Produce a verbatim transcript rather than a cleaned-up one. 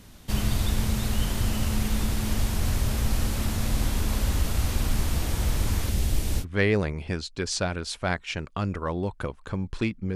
Veiling his dissatisfaction under a look of complete